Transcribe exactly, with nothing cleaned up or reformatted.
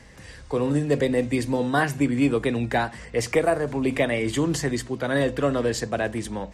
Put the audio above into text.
Con un independentismo más dividido que nunca, Esquerra Republicana y Junts se disputarán el trono del separatismo.